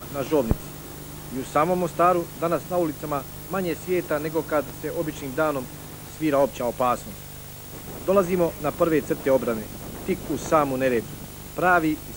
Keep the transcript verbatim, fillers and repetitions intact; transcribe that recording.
na Žovnici. I u samom Mostaru danas na ulicama manje svijeta nego kad se običnim danom svira opća opasnost. Dolazimo na prve crte obrane, tik u samu Neretvu, pravi